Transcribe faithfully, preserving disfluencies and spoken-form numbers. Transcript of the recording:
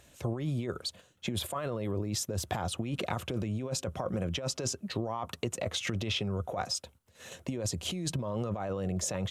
three years. She was finally released this past week after the U S Department of Justice dropped its extradition request. The U S accused Meng of violating sanctions